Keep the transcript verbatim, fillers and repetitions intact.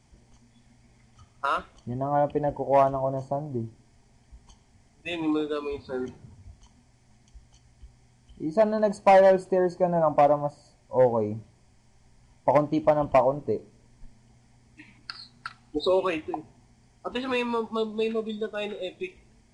Ha? Yun na nga pinagkukuhanan ko ng sand eh. Hindi, hindi mo naman yung sand. Isa na nag-spiral stairs ka na lang para mas okay. Pakunti pa ng pakunti. Mas okay ito eh. At least may, may, may mabuild na tayo ng epic.